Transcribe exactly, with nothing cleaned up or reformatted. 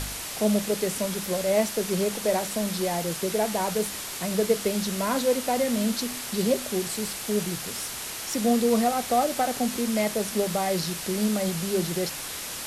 como proteção de florestas e recuperação de áreas degradadas, ainda depende majoritariamente de recursos públicos. Segundo o relatório, para cumprir metas globais de clima e biodiversidade,